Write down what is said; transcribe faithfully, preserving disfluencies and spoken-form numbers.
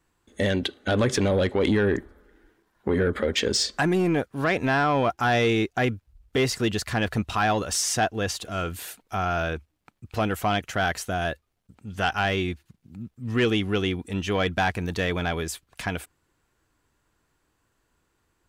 And I'd like to know like what your what your approach is. I mean, right now I I basically just kind of compiled a set list of uh, Plunderphonic tracks that that I really really enjoyed back in the day when I was kind of